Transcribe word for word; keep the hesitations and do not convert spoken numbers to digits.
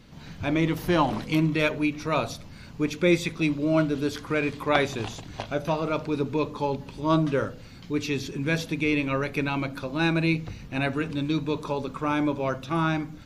I made a film, In Debt We Trust, which basically warned of this credit crisis. I followed up with a book called Plunder, which is investigating our economic calamity, and I've written a new book called The Crime of Our Time,